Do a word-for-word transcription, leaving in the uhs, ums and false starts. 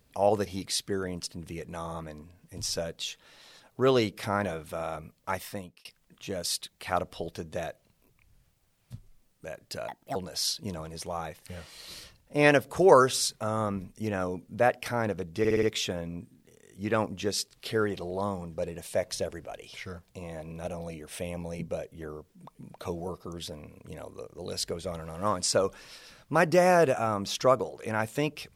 all that he experienced in Vietnam and, and such really kind of, um, I think, just catapulted that that uh, illness, you know, in his life. Yeah. And of course, um, you know, that kind of addiction, you don't just carry it alone, but it affects everybody. Sure. And not only your family, but your coworkers, and, you know, the, the list goes on and on and on. So my dad um, struggled, and I think